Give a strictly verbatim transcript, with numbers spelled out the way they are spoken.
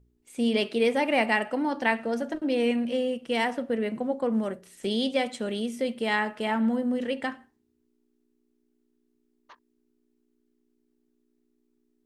Si le quieres agregar como otra cosa, también eh, queda súper bien como con morcilla, chorizo y queda, queda muy, muy rica.